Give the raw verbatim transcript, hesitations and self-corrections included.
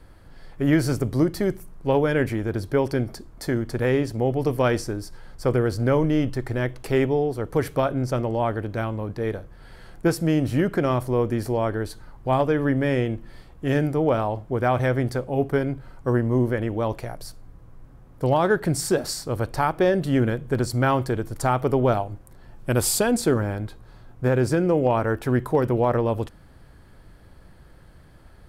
It uses the Bluetooth Low Energy that is built into today's mobile devices, so there is no need to connect cables or push buttons on the logger to download data. This means you can offload these loggers while they remain in the well without having to open or remove any well caps. The logger consists of a top-end unit that is mounted at the top of the well and a sensor end that is in the water to record the water level.